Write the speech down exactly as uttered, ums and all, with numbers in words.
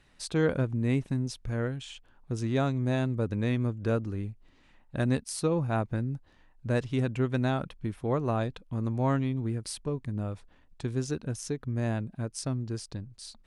Pastor of Nathan's parish was a young man by the name of Dudley, and it so happened that he had driven out before light on the morning we have spoken of to visit a sick man at some distance.